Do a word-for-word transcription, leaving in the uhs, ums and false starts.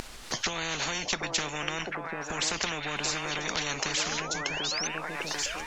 راه‌حل‌هایی که به جوانان فرصت مبارزه برای آیندهشان می‌دهد.